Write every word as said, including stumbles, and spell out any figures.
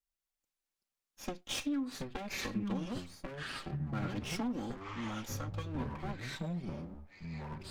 Se ĉiu specio donos, malriĉulo malsaton ne plu.